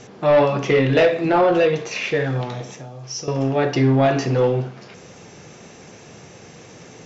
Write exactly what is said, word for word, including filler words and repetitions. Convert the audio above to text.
Oh, okay. Let now let me share about myself. So, what do you want to know?